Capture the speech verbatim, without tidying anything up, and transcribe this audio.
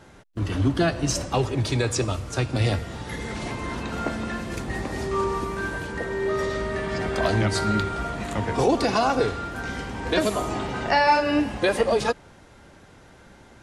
Und der Luca ist auch im Kinderzimmer. Zeig mal her. Ganz ja. Okay. Rote Haare. Wer von, ähm, wer von euch hat...